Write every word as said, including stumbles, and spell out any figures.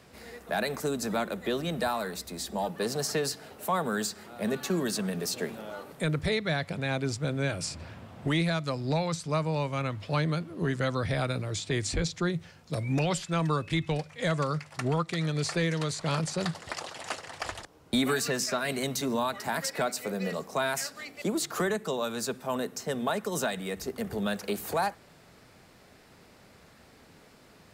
That includes about a billion dollars to small businesses, farmers, and the tourism industry. And the payback on that has been this. We have the lowest level of unemployment we've ever had in our state's history, the most number of people ever working in the state of Wisconsin. Evers has signed into law tax cuts for the middle class. He was critical of his opponent Tim Michaels' idea to implement a flat